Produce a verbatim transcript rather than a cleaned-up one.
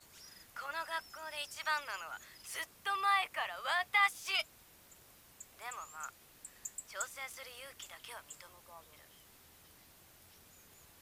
この学校で一番なのはずっと前から私。でもまあ挑戦する勇気だけは認めてあげる。